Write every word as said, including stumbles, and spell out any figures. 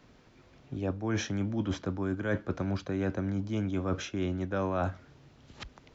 я больше не буду с тобой играть потому что я там ни деньги вообще я не дала